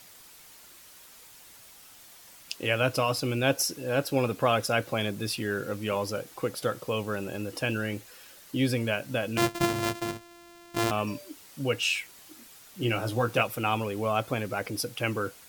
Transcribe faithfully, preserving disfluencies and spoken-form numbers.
Yeah, that's awesome, and that's that's one of the products I planted this year of y'all's, that Quick Start Clover and the, and the ten ring, using that that um, which you know has worked out phenomenally well. I planted back in September,